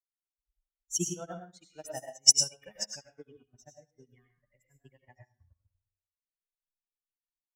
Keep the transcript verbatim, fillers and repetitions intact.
S'ignoren possibles dates històriques que recullin el passat més llunyà d'aquesta antiga casa.